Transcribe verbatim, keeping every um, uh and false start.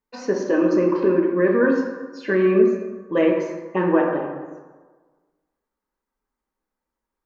systems include rivers, streams, lakes, and wetlands.